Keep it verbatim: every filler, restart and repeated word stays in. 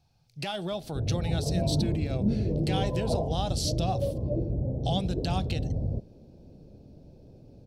Guy Relford joining us in studio. Guy, there's a lot of stuff on the docket